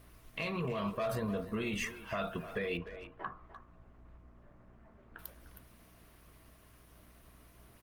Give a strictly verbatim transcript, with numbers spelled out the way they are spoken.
Anyone passing the bridge had to pay.